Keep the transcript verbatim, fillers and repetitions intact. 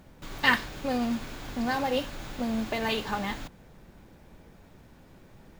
อ่ะมึงมึงเล่ามาดิมึงเป็นอะไรอีกเขาเนี้ย